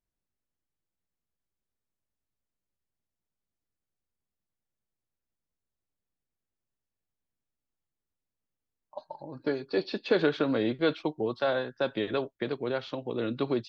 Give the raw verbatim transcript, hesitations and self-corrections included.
哦，对，这确确实是每一个出国在在别的别的国家生活的人都会